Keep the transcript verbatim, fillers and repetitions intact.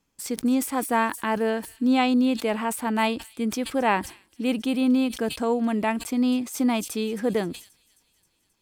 सिटनि साजा आरो नियायनि देरहासानाय दिन्थिफोरा लिरगिरिनि गोथौ मोनदांथिनि सिनायथि होदों.